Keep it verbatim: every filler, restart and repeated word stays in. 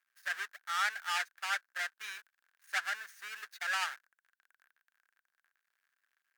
सहित आन आस्थाक प्रति सहनशील छलाह।